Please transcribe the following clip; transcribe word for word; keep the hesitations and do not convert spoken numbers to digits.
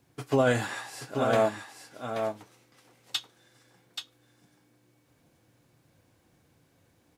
To play. To play. Um, um,